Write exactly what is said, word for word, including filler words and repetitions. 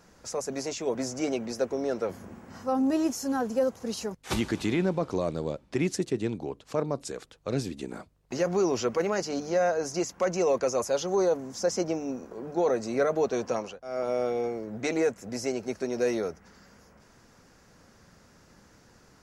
Остался без ничего, без денег, без документов. Вам в милицию надо, я тут при чем? Екатерина Бакланова, тридцать один год, фармацевт, разведена. Я был уже, понимаете, я здесь по делу оказался, а живу я в соседнем городе и работаю там же. А билет без денег никто не дает.